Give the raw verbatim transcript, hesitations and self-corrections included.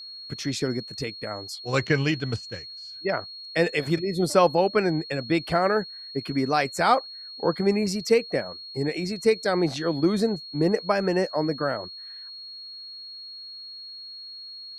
Patricio to get the takedowns. Well, it can lead to mistakes. Yeah. And if he leaves himself open in, in a big counter, it could be lights out or it can be an easy takedown. And an easy takedown means you're losing minute by minute on the ground.